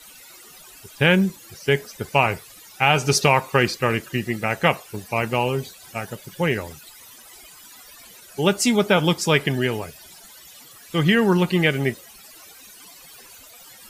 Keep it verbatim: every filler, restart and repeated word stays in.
to ten, to six, to five, as the stock price started creeping back up from five dollars back up to twenty dollars. Well, let's see what that looks like in real life. So here we're looking at an